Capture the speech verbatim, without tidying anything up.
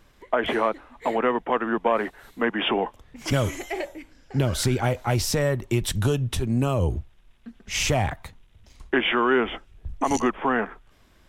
icy hot on whatever part of your body may be sore. No, no. See, I, I said it's good to know, Shaq. It sure is. I'm a good friend.